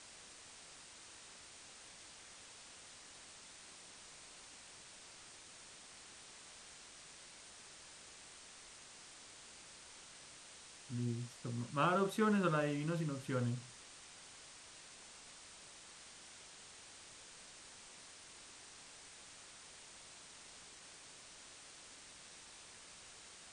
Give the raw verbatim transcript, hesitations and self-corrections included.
Listo. ¿Me va a dar opciones o la adivino sin opciones?